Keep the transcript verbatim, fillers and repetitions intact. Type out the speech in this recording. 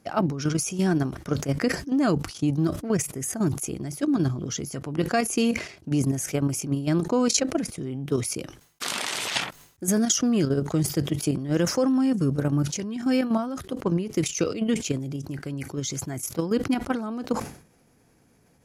або ж росіянам, проти яких необхідно ввести санкції. На цьому, наголошується в публікації, бізнес-схеми сім'ї Януковича працюють досі. За нашумілою конституційною реформою і виборами в Чернігові мало хто помітив, що, йдучи на літні канікули шістнадцятого липня, парламент